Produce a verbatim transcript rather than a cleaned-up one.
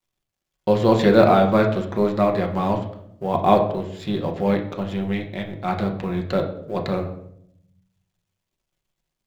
Also, sailors are advised to close down their mouths while out to sea, avoid consuming any other polluted water.